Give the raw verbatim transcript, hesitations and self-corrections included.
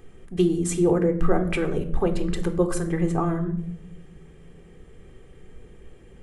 These he ordered peremptorily, pointing to the books under his arm.